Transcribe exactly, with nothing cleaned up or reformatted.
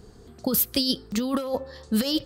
కుస్తీ, judo, wait